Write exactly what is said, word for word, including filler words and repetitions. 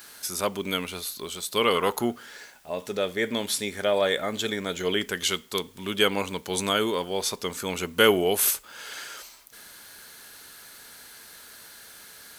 zabudnem, že, že z ktorého roku, ale teda v jednom z nich hrala aj Angelina Jolie, takže to ľudia možno poznajú a volal sa ten film, že Beowulf.